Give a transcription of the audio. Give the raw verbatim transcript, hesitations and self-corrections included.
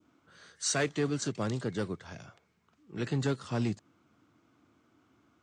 Side table से पानी का जग उठाया, लेकिन जग खाली था।